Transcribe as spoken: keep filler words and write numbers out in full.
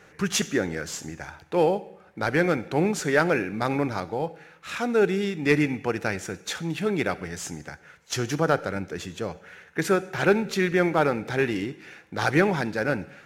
불치병이었습니다. 또 나병은 동서양을 막론하고 하늘이 내린 벌이다 해서 천형이라고 했습니다. 저주받았다는 뜻이죠. 그래서 다른 질병과는 달리 나병 환자는